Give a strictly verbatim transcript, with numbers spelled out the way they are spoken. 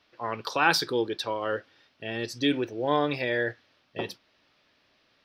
on classical guitar, and it's a dude with long hair, and it's